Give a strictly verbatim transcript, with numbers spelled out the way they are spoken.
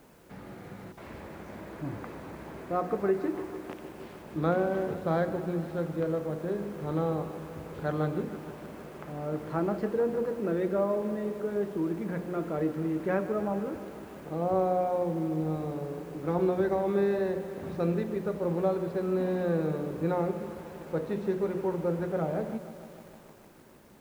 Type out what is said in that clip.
तो आपका परिचय? मैं सहायक उप निरीक्षक विद्यालय पाचे, थाना खैरलांजी। थाना क्षेत्र अंतर्गत नवेगांव में एक चोरी की घटना कारित हुई है, क्या है पूरा मामला? ग्राम नवेगांव में संदीप पिता प्रभुलाल बिसेन ने दिनांक पच्चीस छः को रिपोर्ट दर्ज कराया कि